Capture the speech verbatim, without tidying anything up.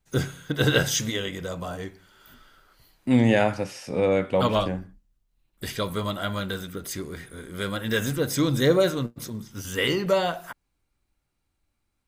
Das Schwierige dabei. Ja, das äh, glaube ich dir. Aber ich glaube, wenn man einmal in der Situation, wenn man in der Situation selber ist und es uns selber